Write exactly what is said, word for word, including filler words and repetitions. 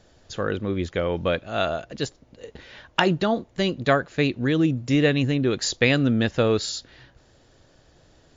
as far as movies go, but uh, just I don't think Dark Fate really did anything to expand the mythos.